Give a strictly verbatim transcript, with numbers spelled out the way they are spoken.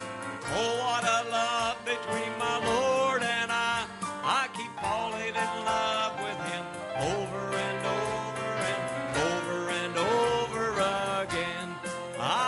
Oh, what a love between my Lord and I. I keep falling in love with him over and over and over and over again. I